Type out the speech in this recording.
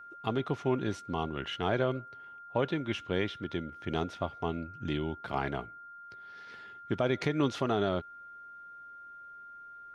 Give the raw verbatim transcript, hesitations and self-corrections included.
Am Mikrofon ist Manuel Schneider, heute im Gespräch mit dem Finanzfachmann Leo Greiner. Wir beide kennen uns von einer